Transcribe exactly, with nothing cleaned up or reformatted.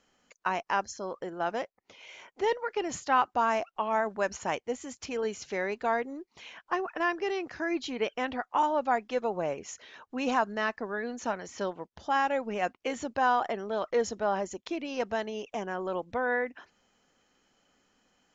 I absolutely love it. Then we're going to stop by our website. This is Teely's Fairy Garden. I, and I'm going to encourage you to enter all of our giveaways. We have macaroons on a silver platter. We have Isabel, and little Isabel has a kitty, a bunny, and a little bird.